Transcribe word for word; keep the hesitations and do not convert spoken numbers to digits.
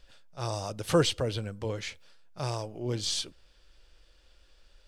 uh, the first President Bush, uh, was